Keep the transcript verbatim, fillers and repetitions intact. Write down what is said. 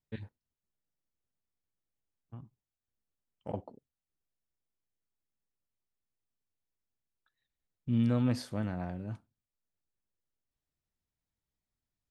Sí. ¿No? O cu- no me suena, la verdad.